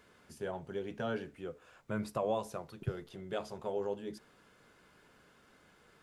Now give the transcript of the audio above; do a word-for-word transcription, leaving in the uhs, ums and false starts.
C'est un peu l'héritage, et puis euh, même Star Wars, c'est un truc euh, qui me berce encore aujourd'hui.